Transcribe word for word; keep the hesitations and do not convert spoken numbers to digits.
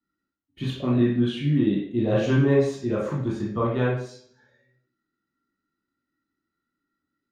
puisse prendre les dessus et, et la jeunesse et la foule de ces Bengals